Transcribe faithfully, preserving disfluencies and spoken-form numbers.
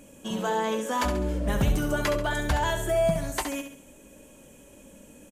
Ivaiza na vitu vangopanga sensi